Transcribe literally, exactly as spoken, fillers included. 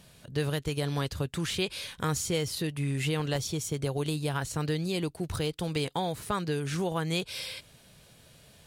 devrait également être touché. Un C S E du géant de l'acier s'est déroulé hier à Saint-Denis et le couperet est tombé en fin de journée.